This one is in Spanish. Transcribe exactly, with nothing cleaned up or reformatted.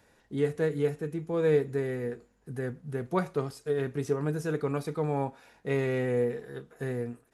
Y este, y este tipo de, de- de- de puestos eh, principalmente se le conoce como eh, eh,